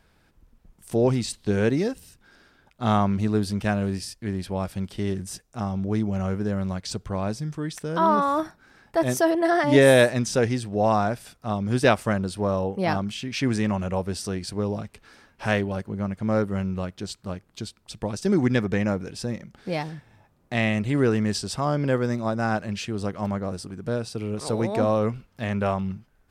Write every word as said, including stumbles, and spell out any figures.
for his thirtieth, um, he lives in Canada with his, with his wife and kids. Um, we went over there and like surprised him for his thirtieth. Aww. That's and, so nice. Yeah, and so his wife, um, who's our friend as well, yeah. um, she she was in on it obviously. So we're like, hey, like we're going to come over and like just like just surprised him. We'd never been over there to see him. Yeah. And he really misses home and everything like that. And she was like, oh my god, this will be the best. So we go and um,